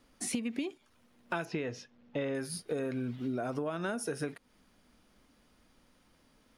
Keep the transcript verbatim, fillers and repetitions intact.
C B P. Así es. Es el, la aduanas es el